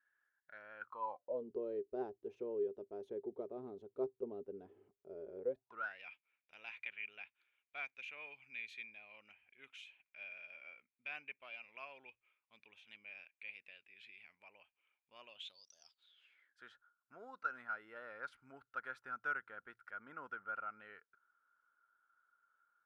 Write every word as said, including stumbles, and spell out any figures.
kun on toi päättöshow, jota pääsee kuka tahansa katsomaan tänne öö, Röttylään ja tai Lähkärillä. Päättöshow, niin sinne on yksi öö, bändipajan laulu on tulossa, niin me kehiteltiin siihen valo, valoshowta. Ja siis muuten ihan jees, mutta kesti ihan törkeä pitkään, minuutin verran, niin